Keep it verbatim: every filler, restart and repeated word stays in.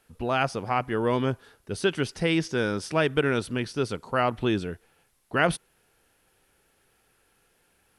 blast of hoppy aroma. The citrus taste and slight bitterness makes this a crowd pleaser. Grab